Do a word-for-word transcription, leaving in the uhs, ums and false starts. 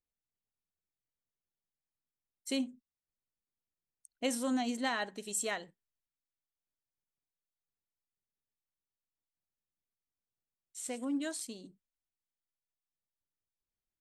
Sí, eso es una isla artificial. Según yo, sí.